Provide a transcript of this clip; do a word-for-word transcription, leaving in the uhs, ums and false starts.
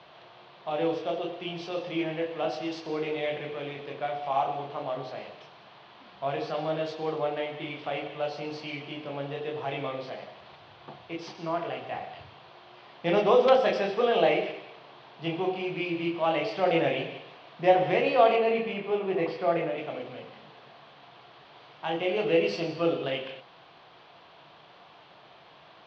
अरे उसका तो तीनशे three hundred plus he scored in A triple E, ते काय फार मोठा माणूस आहे. और if someone has scored one ninety-five plus in C E T, तो म्हणजे ते भारी माणूस आहे. It's not like that. You know, those who are successful in life, जिनको की we we call extraordinary, they are very ordinary people with extraordinary commitment. I'll tell you a very simple, like